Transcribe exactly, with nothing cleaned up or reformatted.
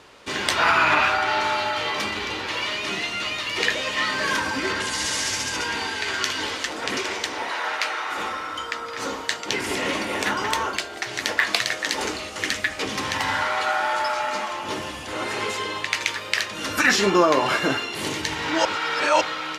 Finishing blow.